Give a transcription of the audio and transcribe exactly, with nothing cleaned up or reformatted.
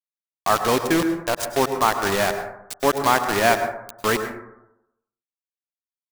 Our go-to, that's Sportsmockery app. Sportsmockery app, great.